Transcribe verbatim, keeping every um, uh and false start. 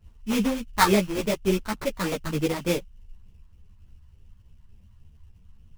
இது பல வேதத்தில் கற்றுக்கொள்ளப்படுகிறது.